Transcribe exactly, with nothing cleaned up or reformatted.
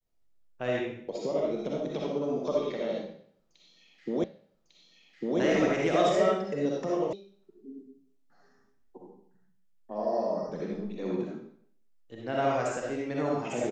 ايوه. وصل لك؟ ده انت ممكن تاخد منهم مقابل كمان. و ايوه، ما هي دي اصلا ان الطلبه. اه ده جميل قوي ده. ان انا لو هستفيد منهم هستفيد